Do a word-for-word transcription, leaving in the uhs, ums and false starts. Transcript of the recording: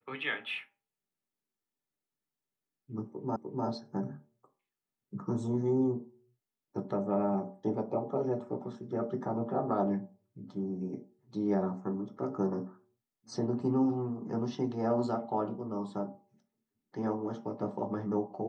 por diante. Muito, muito massa, cara. Inclusive, eu tava. Teve até um projeto que eu consegui aplicar no trabalho de, de I A, foi muito bacana. Sendo que não, eu não cheguei a usar código, não, sabe? Tem algumas plataformas no code